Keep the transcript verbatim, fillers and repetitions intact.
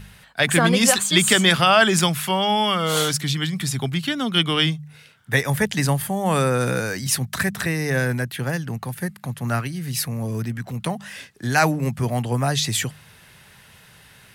Avec c'est le ministre, exercice. Les caméras, les enfants, euh, parce que j'imagine que c'est compliqué, non, Grégory ? Ben, en fait, les enfants, euh, ils sont très, très euh, naturels. Donc, en fait, quand on arrive, ils sont euh, au début contents. Là où on peut rendre hommage, c'est sur